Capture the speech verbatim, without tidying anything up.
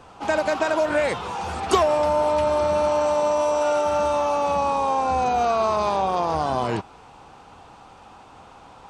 Cántalo, cántalo, Borré. ¡Gol!